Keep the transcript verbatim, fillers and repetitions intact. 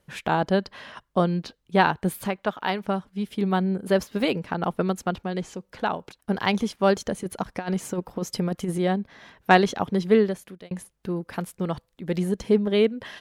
startet. Und ja, das zeigt doch einfach, wie viel man selbst bewegen kann, auch wenn man es manchmal nicht so glaubt. Und eigentlich wollte ich das jetzt auch gar nicht so groß thematisieren, weil ich auch nicht will, dass du denkst, du kannst nur noch über diese Themen reden,